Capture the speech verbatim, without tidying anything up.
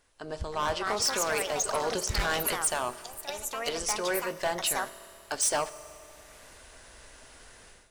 A mythological story as old as time itself. It is a story of adventure, of self